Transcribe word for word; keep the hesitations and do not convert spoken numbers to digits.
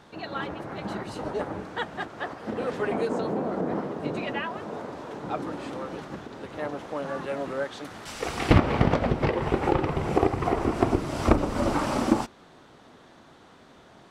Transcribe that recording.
You get lightning pictures? Yeah. Doing pretty good so far. Did you get that one? I'm pretty sure of it. The camera's pointing in that general direction.